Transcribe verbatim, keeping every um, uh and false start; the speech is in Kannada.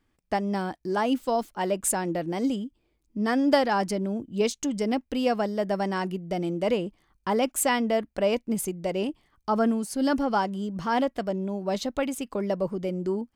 ತನ್ನ ಲೈಫ್ ಆಫ್ ಅಲೆಕ್ಸಾಂಡರ್‌ನಲ್ಲಿ, ನಂದ ರಾಜನು ಎಷ್ಟು ಜನಪ್ರಿಯವಲ್ಲದವನಾಗಿದ್ದನೆಂದರೆ, ಅಲೆಕ್ಸಾಂಡರ್ ಪ್ರಯತ್ನಿಸಿದ್ದರೆ ಅವನು ಸುಲಭವಾಗಿ ಭಾರತವನ್ನು ವಶಪಡಿಸಿಕೊಳ್ಳಬಹುದೆಂದು